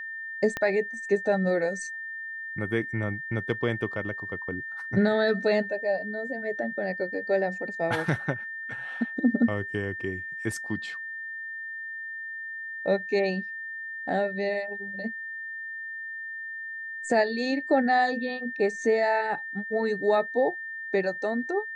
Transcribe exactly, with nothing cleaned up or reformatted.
Espaguetis que están duros. No te, no, no te pueden tocar la Coca-Cola. No me pueden tocar, no se metan con la Coca-Cola, por favor. Ok, ok, escucho. Ok, a ver. Salir con alguien que sea muy guapo, pero tonto.